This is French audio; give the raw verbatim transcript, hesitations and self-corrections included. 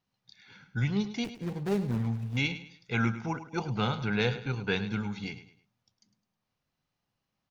L'unité urbaine de Louviers est le pôle urbain de l'aire urbaine de Louviers.